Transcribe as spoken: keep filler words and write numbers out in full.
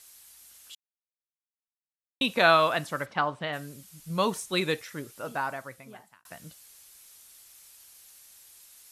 Nico and sort of tells him mostly the truth about everything yes. that's happened.